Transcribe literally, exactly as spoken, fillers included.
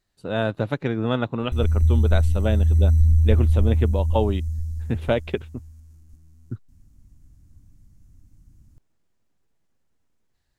آه، انت فاكر زمان كنا نحضر الكرتون بتاع السبانخ ده، اللي ياكل سبانخ يبقى قوي؟ فاكر؟